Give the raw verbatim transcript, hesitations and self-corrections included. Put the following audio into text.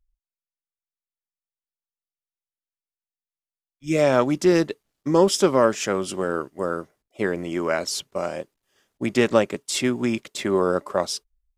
Yeah, we did most of our shows were were here in the U S, but we did like a two week tour across